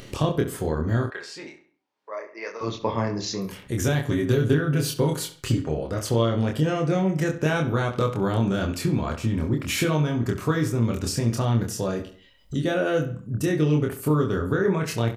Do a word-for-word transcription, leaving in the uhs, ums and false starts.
puppet for America to see. Right, yeah, those behind the scenes. Exactly, they're, they're the spokespeople. That's why I'm like, you know, don't get that wrapped up around them too much. You know, we could shit on them, we could praise them, but at the same time, it's like, you gotta dig a little bit further. Very much like